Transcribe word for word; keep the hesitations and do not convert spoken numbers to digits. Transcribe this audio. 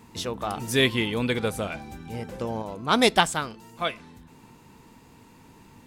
でしょうか。ぜひ呼んでください。えっと豆田さん、はい、